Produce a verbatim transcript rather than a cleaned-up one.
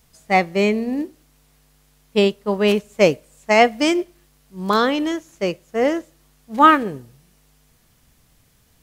seven, take away six. seven minus six is one.